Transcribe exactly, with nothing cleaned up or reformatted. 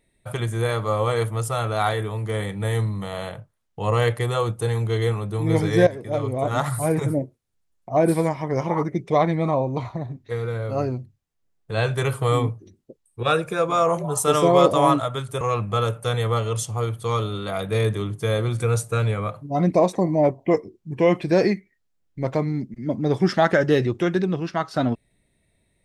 في الابتدائي ابقى واقف مثلا، الاقي عيل يقوم جاي نايم آه، ورايا كده، والتاني يقوم جاي جاي من قدام، جاي يوم زي زائد، كده ايوه وبتاع. عارف انا، عارف انا الحركه الحركه دي كنت بعاني منها والله. يا لهوي، ايوه. العيال دي رخمة أوي. وبعد كده بقى رحنا بس ثانوي انا بقى، طبعا اه قابلت البلد تانية بقى غير صحابي بتوع الإعدادي والبتاع، قابلت ناس تانية بقى. يعني انت اصلا ما بتوع بتوع ابتدائي ما كان ما ما دخلوش معاك اعدادي، وبتوع اعدادي ما دخلوش معاك ثانوي.